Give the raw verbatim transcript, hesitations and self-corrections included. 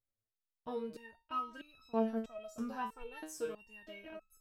Om du aldrig har hört talas om det här fallet så råder jag dig att